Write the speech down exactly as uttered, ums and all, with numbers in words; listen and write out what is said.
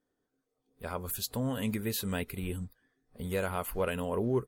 Je hebben verstand en gewissen mij kregen, en jere haar voor een oor oor